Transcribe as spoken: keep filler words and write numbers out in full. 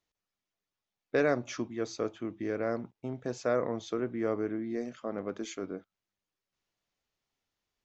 برم چوب یا ساطور بیارم؟ این پسر عنصر بی‌آبرویی این خانواده شده